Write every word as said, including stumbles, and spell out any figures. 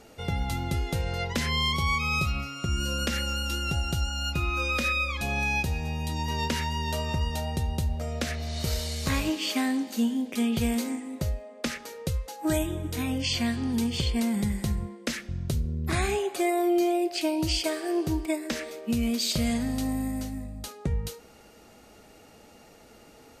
爱上一个人，为爱上了神，爱得越真，伤得越深。